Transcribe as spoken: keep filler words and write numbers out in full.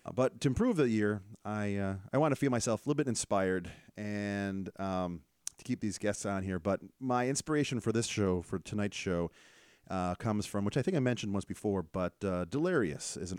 Uh, but to improve the year, I uh, I want to feel myself a little bit inspired and um, to keep these guests on here. But my inspiration for this show, for tonight's show, uh, comes from, which I think I mentioned once before, but uh, Delirious is an